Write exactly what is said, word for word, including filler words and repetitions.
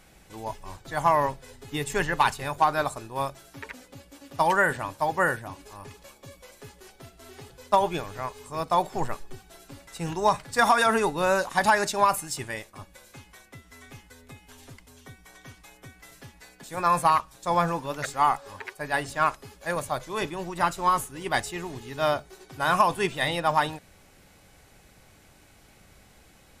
多啊。这号也确实把钱花在了很多刀刃上、刀背上啊、刀柄上和刀库上，挺多。这号要是有个还差一个青蛙瓷起飞啊。行囊仨，召唤兽格子十二啊，再加一千二。哎我操，九尾冰狐加青蛙瓷一百七十五级的男号最便宜的话应该。